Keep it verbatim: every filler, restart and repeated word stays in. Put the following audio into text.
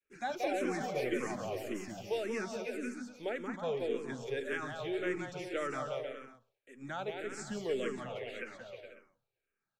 That's what well, yes, my proposal is that, Alex, you and I need to start up not a consumer electronics show,